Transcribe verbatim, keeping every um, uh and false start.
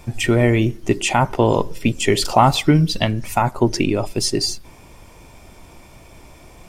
Sanctuary, the chapel features classrooms and faculty offices.